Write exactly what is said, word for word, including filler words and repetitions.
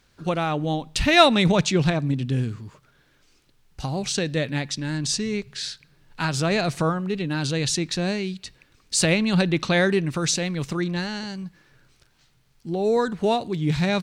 what I want. Tell me what you'll have me to do. Paul said that in Acts nine six. Isaiah affirmed it in Isaiah six eight. Samuel had declared it in First Samuel three nine. Lord, what will you have